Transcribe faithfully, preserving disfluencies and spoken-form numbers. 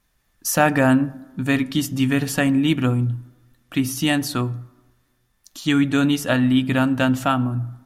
Sagan verkis diversajn librojn pri scienco, kiuj donis al li grandan famon.